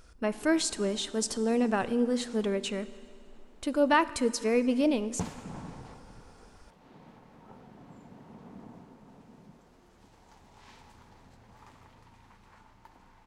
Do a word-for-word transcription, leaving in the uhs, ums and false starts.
My first wish was to learn about English literature, to go back to its very beginnings.